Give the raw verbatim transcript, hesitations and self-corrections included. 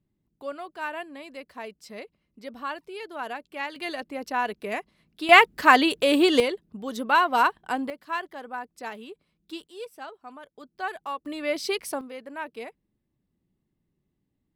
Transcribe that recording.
कोनो कारण नहि देखाइत छै जे भारतीय द्वारा कयल गेल अत्याचारकेँ किएक खाली एहि लेल बुझबा वा अनदेखार करबाक चाही कि ई सब हमर उत्तर औपनिवेशिक संवेदनाकेँ